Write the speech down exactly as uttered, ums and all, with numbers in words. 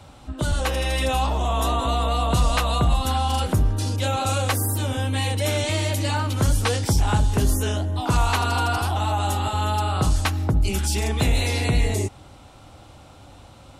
Göğsüme bir yalnızlık şarkısı, ah içimi